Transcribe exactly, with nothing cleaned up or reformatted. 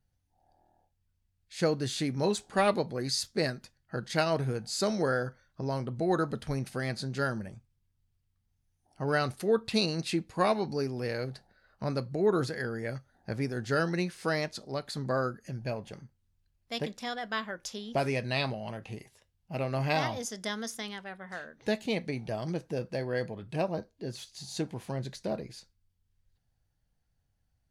showed that she most probably spent her childhood somewhere along the border between France and Germany. Around fourteen, she probably lived on the borders area of either Germany, France, Luxembourg, and Belgium. They, they can tell that by her teeth? By the enamel on her teeth. I don't know how. That is the dumbest thing I've ever heard. That can't be dumb if the, they were able to tell it. It's super forensic studies.